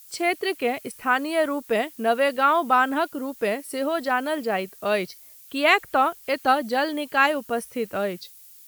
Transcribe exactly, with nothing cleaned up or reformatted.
क्षेत्रकेँ स्थानीय रूपेँ नवेगाँव बान्हक रूपेँ सेहो जानल जाइत अछि किएक तँ एतय जल निकाय उपस्थित अछि।